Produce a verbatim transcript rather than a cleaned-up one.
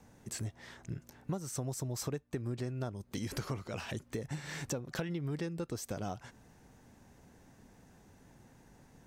ですね。うん、まずそもそもそれって無限なのっていうところから入って、じゃあ仮に無限だとしたら